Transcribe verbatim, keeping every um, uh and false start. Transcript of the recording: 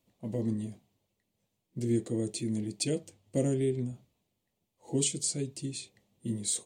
обо мне. Две каватины летят параллельно, хочет сойтись и не сходят.